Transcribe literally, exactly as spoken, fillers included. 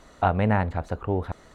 ไม่นานครับสักครู่ครับ